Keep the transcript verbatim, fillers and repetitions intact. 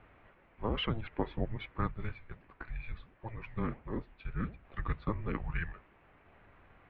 Наша неспособность преодолеть этот кризис вынуждает нас терять драгоценное время.